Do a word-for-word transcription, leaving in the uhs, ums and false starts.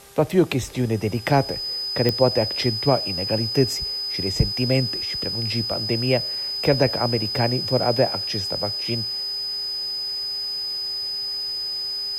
Va fi o chestiune delicată care poate accentua inegalități și resentimente și prelungi pandemia, chiar dacă americanii vor avea acces la vaccin.